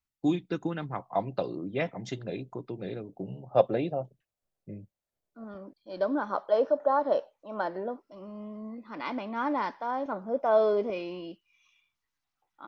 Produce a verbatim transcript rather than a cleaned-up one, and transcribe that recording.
cuối tới cuối năm học ổng tự giác ổng xin nghỉ, cô tôi nghĩ là cũng hợp lý thôi. Ừ. Ừ, thì đúng là hợp lý khúc đó thiệt, nhưng mà lúc ừm, hồi nãy bạn nói là tới vòng thứ tư thì